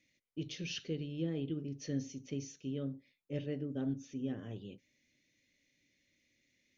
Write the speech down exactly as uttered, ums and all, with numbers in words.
Itsuskeria iruditzen zitzaizkion erredundantzia haiek.